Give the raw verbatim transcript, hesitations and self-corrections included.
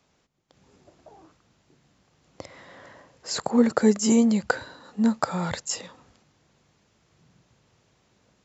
сколько денег на карте